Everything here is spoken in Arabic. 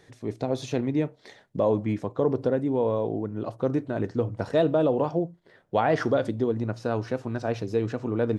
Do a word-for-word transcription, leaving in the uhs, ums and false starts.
بيفتحوا السوشيال ميديا بقوا بيفكروا بالطريقه دي، و- وان الافكار دي اتنقلت لهم. تخيل بقى لو راحوا وعاشوا بقى في الدول دي نفسها، وشافوا الناس عايشه ازاي، وشافوا الاولاد